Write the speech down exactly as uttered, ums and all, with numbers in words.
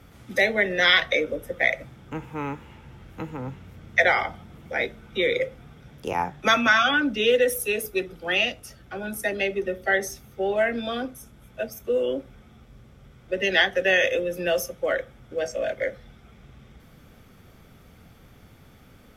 they were not able to pay. Mm-hmm. Mm-hmm. At all. Like, period. Yeah. My mom did assist with rent. I want to say maybe the first four months of school. But then after that, it was no support whatsoever.